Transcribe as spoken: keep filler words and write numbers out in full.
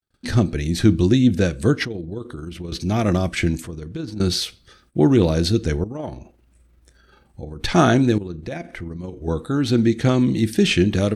Companies who believed that virtual workers was not an option for their business will realize that they were wrong. Over time, they will adapt to remote workers and become efficient out